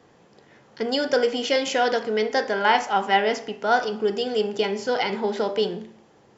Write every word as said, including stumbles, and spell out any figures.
a new television show documented the lives of various people including Lim Thean Soo and Ho Sou Ping